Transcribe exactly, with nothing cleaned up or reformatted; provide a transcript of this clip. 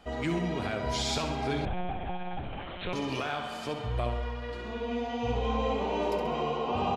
You have something to laugh about.